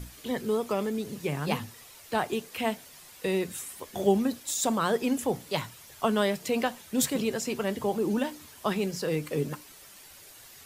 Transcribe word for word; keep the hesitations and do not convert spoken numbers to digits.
noget at gøre med min hjerne, ja. der ikke kan øh, rumme så meget info. Ja. Og når jeg tænker, nu skal jeg lige ind og se, hvordan det går med Ulla og hendes... Øh, øh,